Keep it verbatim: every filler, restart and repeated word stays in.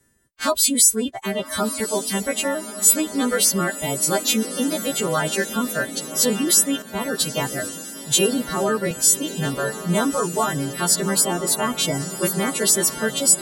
Helps you sleep at a comfortable temperature? Sleep Number smart beds let you individualize your comfort, so you sleep better together. J D Power rates Sleep Number number one in customer satisfaction with mattresses purchased